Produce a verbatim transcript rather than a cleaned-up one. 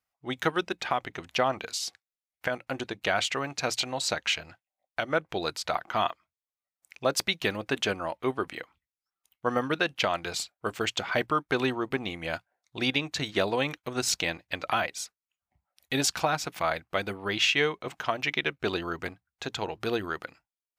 we covered the topic of jaundice, found under the gastrointestinal section at med bullets dot com. Let's begin with the general overview. Remember that jaundice refers to hyperbilirubinemia leading to yellowing of the skin and eyes. It is classified by the ratio of conjugated bilirubin to total bilirubin.